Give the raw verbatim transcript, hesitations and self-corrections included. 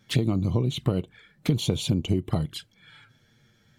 teaching on the Holy Spirit consists in two parts.